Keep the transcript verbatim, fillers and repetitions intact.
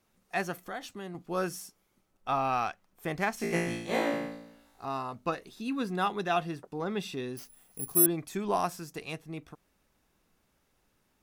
as a freshman was uh, fantastic at the end, uh, but he was not without his blemishes, including two losses to Anthony